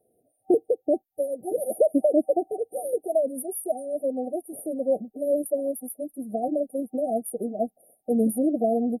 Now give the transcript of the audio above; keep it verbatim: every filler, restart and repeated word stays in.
Genau, du sitzt ja auch in einem richtig schönen roten Kleid, es ist richtig warm natürlich, ne, als du eben auch in den Seelraum